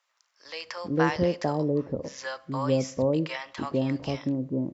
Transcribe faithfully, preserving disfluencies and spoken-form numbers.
Little by little, the boys began talking again.